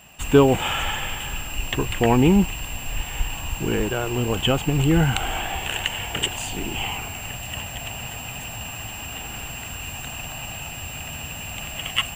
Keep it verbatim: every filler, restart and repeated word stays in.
Still performing with a little adjustment here. Let's see.